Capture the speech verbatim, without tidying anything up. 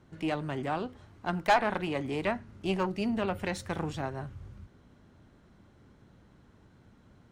al mallol, amb cara riallera i gaudint de la fresca rosada.